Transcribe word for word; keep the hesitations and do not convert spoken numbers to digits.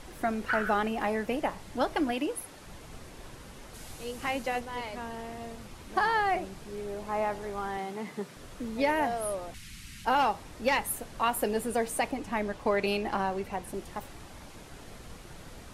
from Parvani Ayurveda. Welcome, ladies. Thank Hi, Jessica. Hi. Thank you. Hi, everyone. Yes. Hello. Oh, yes. Awesome. This is our second time recording. Uh, we've had some tough